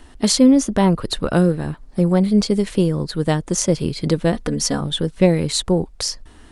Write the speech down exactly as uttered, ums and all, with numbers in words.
As soon as the banquets were over, they went into the fields without the city to divert themselves with various sports.